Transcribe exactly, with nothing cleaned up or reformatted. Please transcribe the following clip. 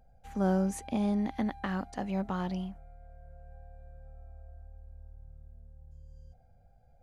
flows in and out of your body.